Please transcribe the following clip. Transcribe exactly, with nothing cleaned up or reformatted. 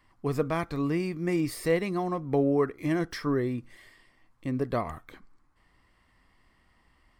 was about to leave me sitting on a board in a tree in the dark.